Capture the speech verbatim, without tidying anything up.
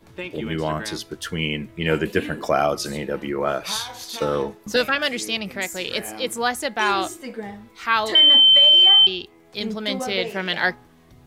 Thank you, nuances Instagram. Between, you know, the different clouds in A W S. So, so if I'm understanding correctly, it's it's less about Instagram. How implemented from an arch